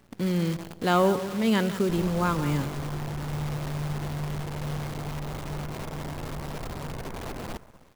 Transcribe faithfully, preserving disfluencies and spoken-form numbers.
อืมแล้วไม่งั้นคือดีมึงว่างไหมอ่ะ